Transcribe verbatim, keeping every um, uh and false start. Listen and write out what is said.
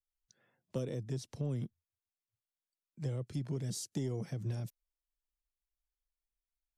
But at this point, there are people that still have not